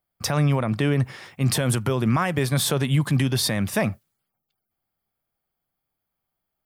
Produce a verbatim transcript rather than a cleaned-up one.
telling you what I'm doing in terms of building my business so that you can do the same thing.